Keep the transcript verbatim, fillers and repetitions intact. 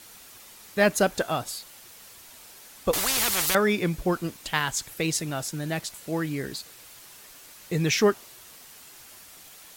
That's up to us. But we have a very important task facing us in the next four years. In the short